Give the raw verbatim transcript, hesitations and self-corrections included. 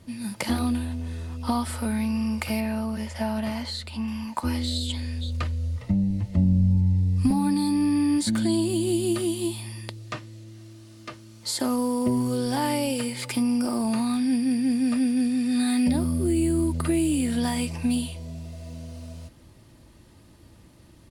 The counter, offering care without asking questions. Mornings cleaned, so life can go on. I know you grieve like me.